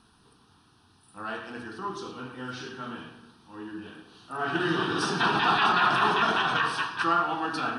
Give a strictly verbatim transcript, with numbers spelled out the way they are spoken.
All right? And if your throat's open, air should come in, or you're dead. All right, here we go. Try it one more time.